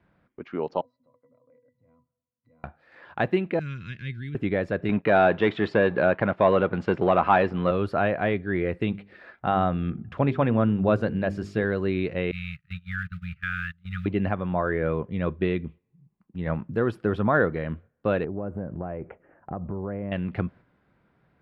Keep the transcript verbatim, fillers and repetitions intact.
which we will talk about later. Yeah, I think uh, I agree with you guys. I think uh, Jakester said, uh, kind of followed up and says a lot of highs and lows. I, I agree. I think um, twenty twenty-one wasn't necessarily a, a year that we had. You know, we didn't have a Mario. You know, big. You know, there was there was a Mario game, but it wasn't like a brand. Comp-